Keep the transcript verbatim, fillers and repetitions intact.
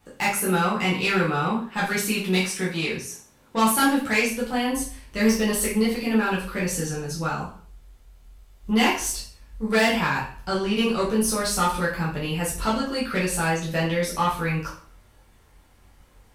X M O and Irumo, have received mixed reviews. While some have praised the plans, there has been a significant amount of criticism as well. Next, Red Hat, a leading open source software company, has publicly criticized vendors offering